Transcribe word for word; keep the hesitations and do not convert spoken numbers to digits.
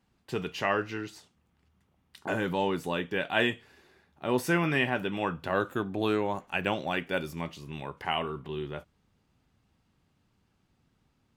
to the Chargers. I have always liked it. I I will say when they had the more darker blue, I don't like that as much as the more powder blue. That